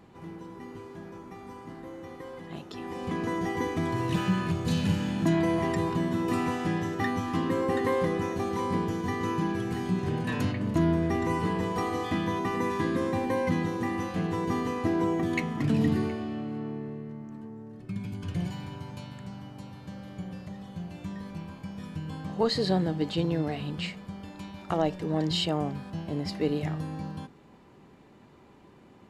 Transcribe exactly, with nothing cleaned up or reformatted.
Thank you. Horses on the Virginia range are like the ones shown in this video.